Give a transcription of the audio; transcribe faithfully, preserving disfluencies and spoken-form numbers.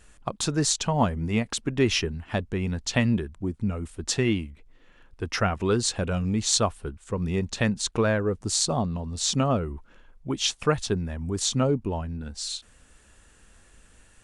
Up to this time, the expedition had been attended with no fatigue. The travellers had only suffered from the intense glare of the sun on the snow, which threatened them with snow blindness.